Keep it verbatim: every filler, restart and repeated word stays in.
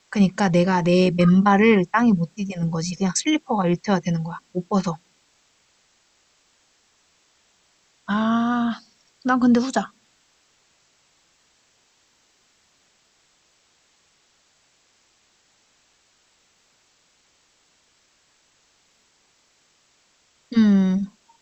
그러니까 내가 내 맨발을 땅에 못 디디는 거지. 그냥 슬리퍼가 일체화 되는 거야. 못 벗어. 아, 난 근데 후자. 음,